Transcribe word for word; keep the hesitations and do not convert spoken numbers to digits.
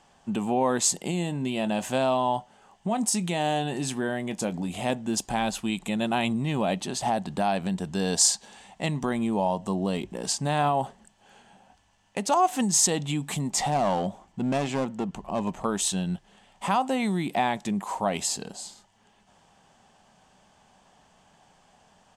Divorce in the N F L once again is rearing its ugly head this past weekend, and I knew I just had to dive into this and bring you all the latest. Now, it's often said you can tell the measure of the of a person how they react in crisis.